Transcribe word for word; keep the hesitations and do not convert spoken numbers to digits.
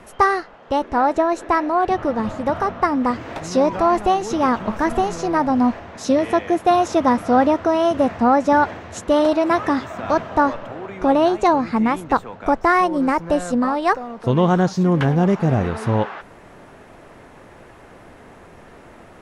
スターで登場した能力がひどかったんだ。周東選手や岡選手などの俊足選手が総力 A で登場している中、おっと、これ以上話すと答えになってしまうよ。その話の流れから予想。